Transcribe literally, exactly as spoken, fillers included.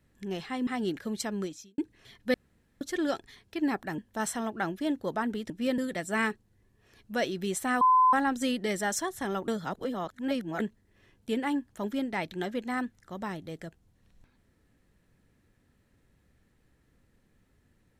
ngày hai mươi tháng hai năm hai nghìn không trăm mười chín về chất lượng kết nạp đảng và sàng lọc đảng viên của Ban Bí thư viên thư đặt ra. Vậy vì sao Ban làm gì để rà soát sàng lọc đờ học ấy họ nơi ngoan? Tiến Anh, phóng viên Đài Tiếng nói Việt Nam có bài đề cập.